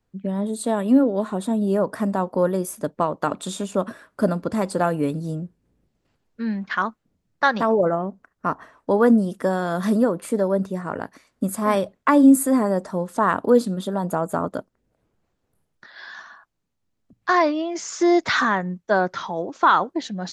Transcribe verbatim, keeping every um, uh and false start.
原来是这样，因为我好像也有看到过类似的报道，只是说可能不太知道原因。嗯，好，到你。到我喽。好，我问你一个很有趣的问题好了，你嗯，猜爱因斯坦的头发为什么是乱糟糟的？爱因斯坦的头发为什么